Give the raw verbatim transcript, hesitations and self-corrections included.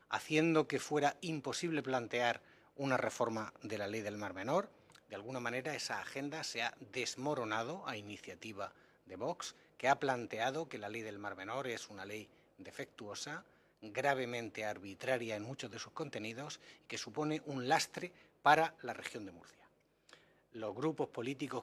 haciendo que fuera imposible plantear una reforma de la ley del Mar Menor. De alguna manera esa agenda se ha desmoronado a iniciativa de Vox, que ha planteado que la ley del Mar Menor es una ley defectuosa, gravemente arbitraria en muchos de sus contenidos y que supone un lastre para la región de Murcia. Los grupos políticos